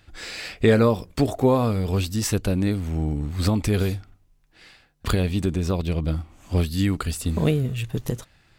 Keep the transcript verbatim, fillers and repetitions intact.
Et alors, pourquoi, Rochdy, cette année, vous vous enterrez Préavis de désordre urbain? Rochdy ou Christine? Oui, je peux peut-être